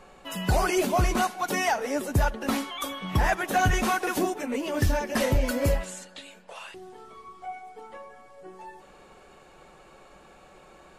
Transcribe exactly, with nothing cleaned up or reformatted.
हौली हौली नपदे आवे इस जट नी है बेटा नी गुड फूक नहीं हो सकदे।